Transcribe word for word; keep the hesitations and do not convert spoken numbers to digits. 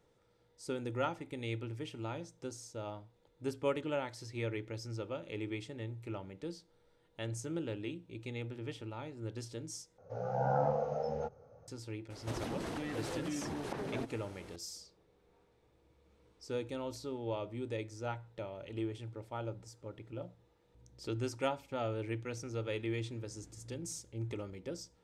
So in the graph, you can able to visualize this, uh, this particular axis here represents our elevation in kilometers. And similarly, you can able to visualize the distance. This represents our distance in kilometers. So you can also uh, view the exact uh, elevation profile of this particular. So this graph uh, represents our elevation versus distance in kilometers.